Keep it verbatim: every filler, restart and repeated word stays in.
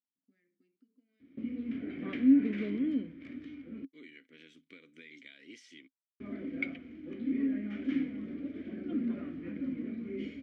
Uy, me parece súper delgadísimo.